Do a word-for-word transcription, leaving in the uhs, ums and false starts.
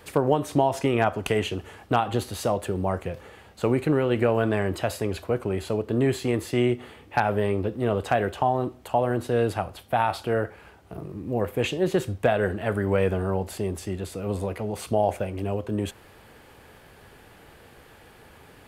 for one small skiing application, not just to sell to a market. So we can really go in there and test things quickly. So with the new C N C having the, you know, the tighter tol tolerances, how it's faster, um, more efficient, it's just better in every way than our old C N C. Just it was like a little small thing, you know, with the new.